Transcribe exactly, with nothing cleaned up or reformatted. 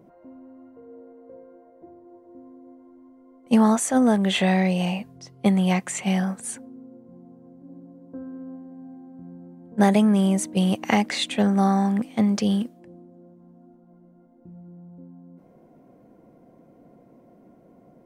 You also luxuriate in the exhales, letting these be extra long and deep.